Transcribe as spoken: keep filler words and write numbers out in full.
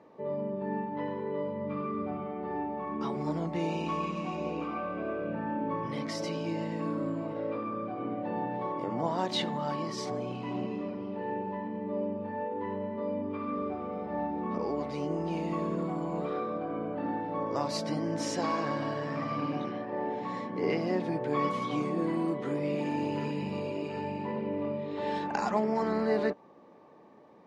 I wanna be next to you and watch you while you sleep, holding you, lost inside every breath you breathe. I don't wanna live it